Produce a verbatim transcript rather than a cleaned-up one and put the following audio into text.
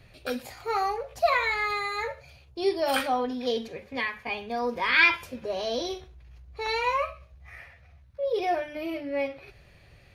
It's home time. You girls already ate your snacks. I know that today. Huh? We don't even...